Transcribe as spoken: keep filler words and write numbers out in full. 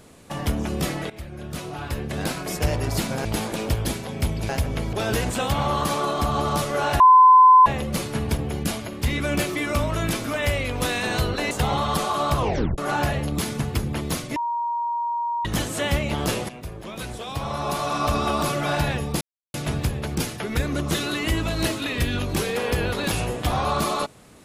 I'm satisfied. Well, it's alright. Even if you're old and gray, well, it's alright. It's the same. Well, it's alright. Remember to live and live, live. Well, it's alright.